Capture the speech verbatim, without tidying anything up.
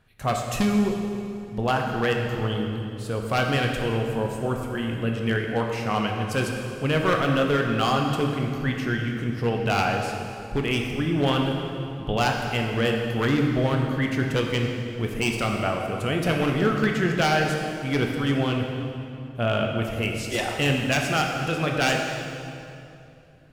Cost two black, red, green. So five mana total for a four three legendary Orc Shaman. It says, whenever another non-token creature you control dies, put a three one black and red Graveborn creature token with haste on the battlefield. So anytime one of your creatures dies, you get a three one uh, with haste. Yeah. And that's not, it doesn't like die.